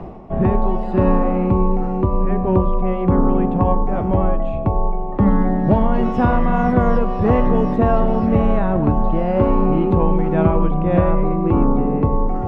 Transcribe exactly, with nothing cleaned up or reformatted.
Pickles say Pickles can't even really talk that much. One time I heard a pickle tell me I was gay. He told me that I was gay. I believed it.